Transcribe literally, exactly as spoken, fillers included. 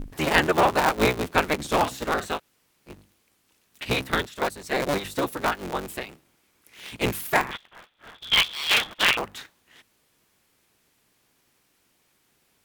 At the end of all that, we, we've kind of exhausted ourselves. He turns to us and says, well, you've still forgotten one thing. In fact,